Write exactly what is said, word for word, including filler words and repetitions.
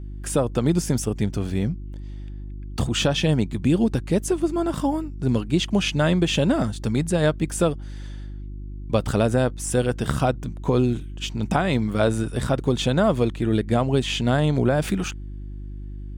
פיקסאר תמיד עושים סרטים טובים, תחושה שהם הגבירו את הקצב בזמן האחרון, זה מרגיש כמו שניים בשנה, שתמיד זה היה פיקסאר, בהתחלה זה היה סרט אחד כל שנתיים, ואז אחד כל שנה, אבל כאילו לגמרי שניים, אולי אפילו